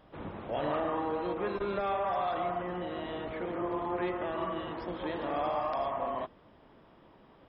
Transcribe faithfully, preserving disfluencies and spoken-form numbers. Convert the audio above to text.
ونعوذ بالله من شرور أنفسنا